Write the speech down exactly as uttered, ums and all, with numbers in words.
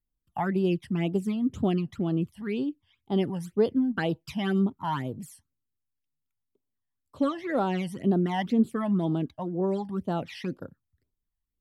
R D H Magazine twenty twenty-three, and it was written by Tim Ives. Close your eyes and imagine for a moment a world without sugar.